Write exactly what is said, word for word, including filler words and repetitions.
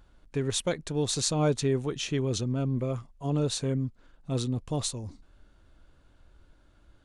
The respectable society of which he was a member honours him as an apostle.